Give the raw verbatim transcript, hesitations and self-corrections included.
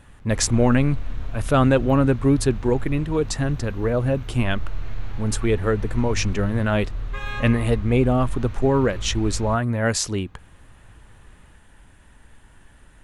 Next morning, I found that one of the brutes had broken into a tent at Railhead Camp once we had heard the commotion during the night, and had made off with the poor wretch who was lying there asleep.